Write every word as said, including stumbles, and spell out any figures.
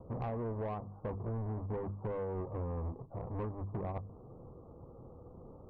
I will watch the Blues J Show and uh, Emergency Office